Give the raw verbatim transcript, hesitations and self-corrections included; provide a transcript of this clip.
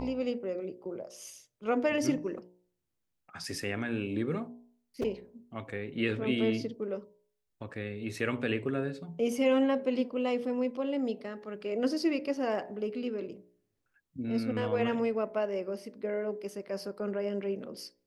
Libro y películas. Romper el círculo. ¿Así se llama el libro? Sí. Ok. ¿Y, es, Romper y, el círculo. Ok. ¿Hicieron película de eso? Hicieron la película y fue muy polémica porque no sé si ubiques a Blake Lively. Es una no, güera me... muy guapa de Gossip Girl que se casó con Ryan Reynolds.